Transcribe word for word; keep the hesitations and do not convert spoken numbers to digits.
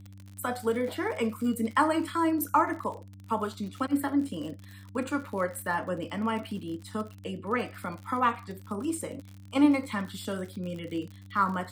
Such literature includes an L A Times article published in twenty seventeen, which reports that when the N Y P D took a break from proactive policing in an attempt to show the community how much